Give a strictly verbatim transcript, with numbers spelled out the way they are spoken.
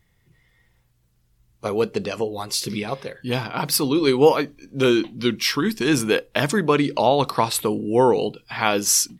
by what the devil wants to be out there. Yeah, absolutely. Well, I, the the truth is that everybody all across the world has